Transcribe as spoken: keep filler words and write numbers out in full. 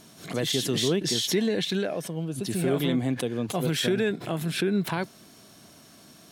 weil es hier so ruhig ist. Stille, Stille außenrum. Wir sitzen die Vögel hier auf, im Hintergrund. Auf einem schönen, auf einem schönen Park,